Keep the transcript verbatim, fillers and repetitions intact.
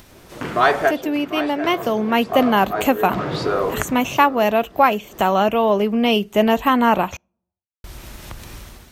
Dydw i ddim yn meddwl mai dyna'r cyfan, achos mae llawer o'r gwaith dal ar ôl i'w wneud yn y rhan arall.